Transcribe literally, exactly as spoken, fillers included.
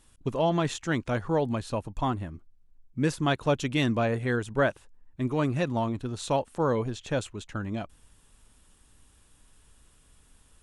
With all my strength I hurled myself upon him, missed my clutch again by a hair's breadth, and going headlong into the salt furrow his chest was turning up.